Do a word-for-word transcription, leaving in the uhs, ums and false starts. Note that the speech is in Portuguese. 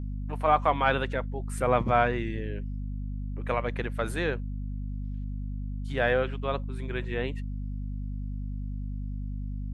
Vou falar com a Mari daqui a pouco se ela vai. O que ela vai querer fazer. Que aí eu ajudo ela com os ingredientes.